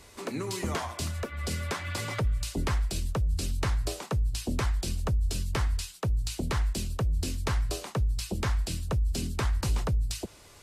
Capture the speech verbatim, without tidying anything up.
New York.